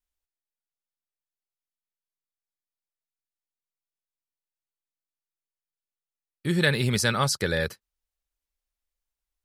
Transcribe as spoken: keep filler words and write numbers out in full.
Yhden ihmisen askeleet.